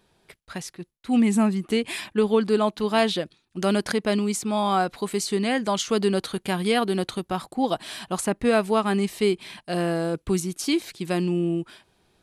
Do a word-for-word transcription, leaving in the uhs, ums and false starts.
presque tous mes invités, le rôle de l'entourage dans notre épanouissement professionnel, dans le choix de notre carrière, de notre parcours. Alors ça peut avoir un effet euh, positif qui va nous